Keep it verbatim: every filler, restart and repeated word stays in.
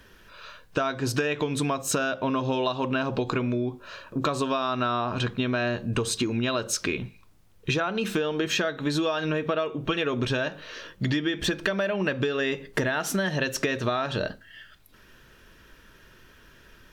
tak zde je konzumace onoho lahodného pokrmu ukazována, řekněme, dosti umělecky. Žádný film by však vizuálně nevypadal úplně dobře, kdyby před kamerou nebyly krásné herecké tváře.